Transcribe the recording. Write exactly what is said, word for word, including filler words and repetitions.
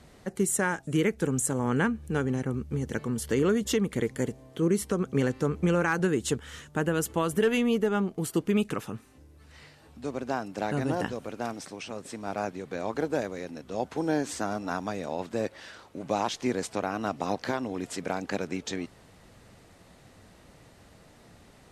sa direktorom salona, novinarom Miodragom Stojilovićem i karikaturistom Miletom Miloradovićem. Pa da vas pozdravim i da vam ustupim mikrofon. Dobar dan, Dragana. Dobar dan, Dobar dan slušalcima Radio Beograda. Evo jedne dopune. Sa nama je ovde u bašti restorana Balkan u ulici Branka Radičevića